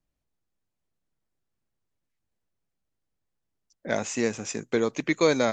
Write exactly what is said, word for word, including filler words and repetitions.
Así es, así es. Pero típico de la,